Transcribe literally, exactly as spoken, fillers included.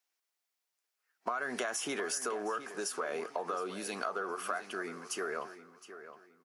Modern gas heaters still work this way, although using other refractory material.